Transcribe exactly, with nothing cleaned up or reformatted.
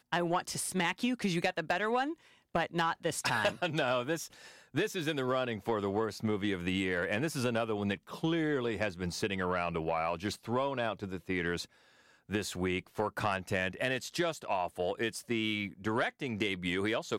I want to smack you because you got the better one, but not this time. No, this this is in the running for the worst movie of the year, and this is another one that clearly has been sitting around a while, just thrown out to the theaters this week for content, and it's just awful. It's the directing debut. He also